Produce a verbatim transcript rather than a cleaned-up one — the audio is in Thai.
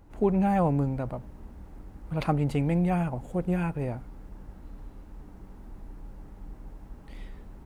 พูดง่ายกว่ามึงแต่แบบเวลาทำจริงๆแม่งยากกว่าโคตรยากเลยอะ